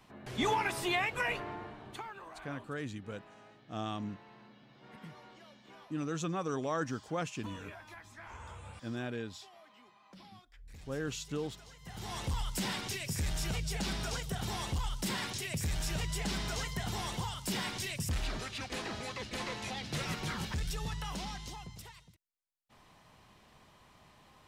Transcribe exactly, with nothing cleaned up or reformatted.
You want to see angry? Turn around. It's kind of crazy, but, um, you know, there's another larger question here, and that is, players still...